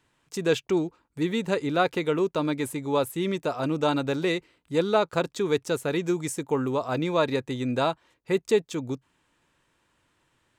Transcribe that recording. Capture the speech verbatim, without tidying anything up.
ಚ್ಚಿದಷ್ಟೂ ವಿವಿಧ ಇಲಾಖೆಗಳು ತಮಗೆ ಸಿಗುವ ಸೀಮಿತ ಅನುದಾನದಲ್ಲೇ ಎಲ್ಲ ಖರ್ಚು ವೆಚ್ಚ ಸರಿದೂಗಿಸಿಕೊಳ್ಳುವ ಅನಿವಾರ್ಯತೆಯಿಂದ ಹೆಚ್ಚೆಚ್ಚು ಗುತ್